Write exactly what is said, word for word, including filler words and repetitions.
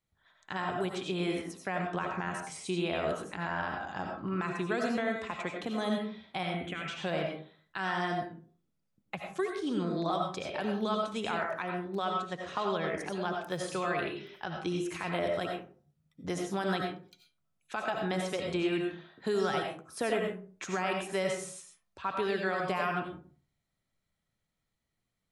uh, which is from Black Mask Studios, uh, uh, Matthew Rosenberg, Patrick Kinlan, and Josh Hood. Um, I freaking loved it. I loved the art. I loved the colors. I loved the story of these kind of like this one like fuck up misfit dude who like sort of drags this popular girl down